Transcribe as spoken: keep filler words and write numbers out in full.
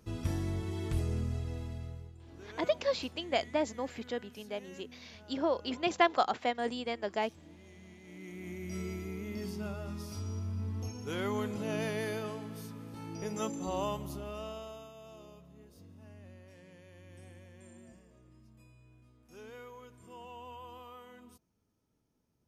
I think cause she think that there's no future between them, is it? 以后 if next time got a family, then the guy. There were nails in the palms of his hands. There were thorns.